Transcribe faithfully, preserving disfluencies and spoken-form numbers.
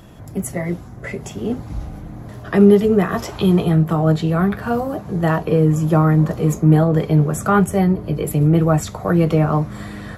It's very pretty. I'm knitting that in Anthology Yarn Co. That is yarn that is milled in Wisconsin. It is a Midwest Corriedale